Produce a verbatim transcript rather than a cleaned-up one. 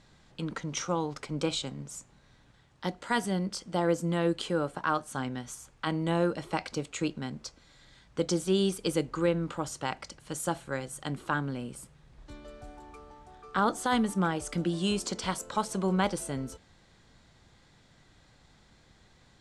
in controlled conditions. At present, there is no cure for Alzheimer's and no effective treatment. The disease is a grim prospect for sufferers and families. Alzheimer's mice can be used to test possible medicines